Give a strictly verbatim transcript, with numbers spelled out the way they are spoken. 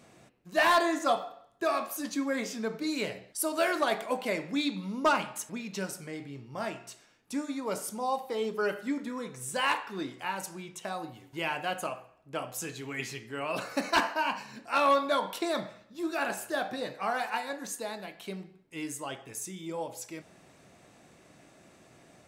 That is a tough situation to be in. So they're like, okay, we might, we just maybe might do you a small favor if you do exactly as we tell you. Yeah, that's a dumb situation, girl. Oh no, Kim, you gotta step in. All right, I understand that Kim is like the C E O of Skim.